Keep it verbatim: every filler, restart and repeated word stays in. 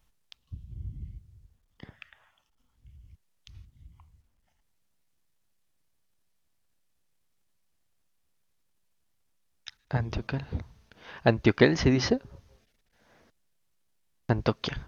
Antioquel. ¿Antioquel se dice? Antoquia.